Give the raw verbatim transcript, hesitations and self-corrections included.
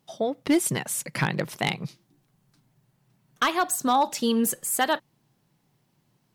whole business kind of thing. I help small teams set up